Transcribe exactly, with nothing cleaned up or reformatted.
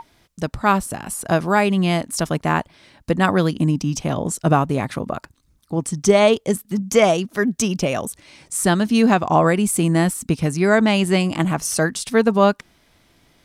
the process of writing it, stuff like that, but not really any details about the actual book. Well, today is the day for details. Some of you have already seen this because you're amazing and have searched for the book.